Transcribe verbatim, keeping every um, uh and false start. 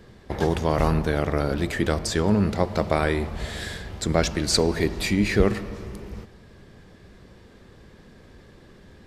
Rot war an der Liquidation und hat dabei zum Beispiel solche Tücher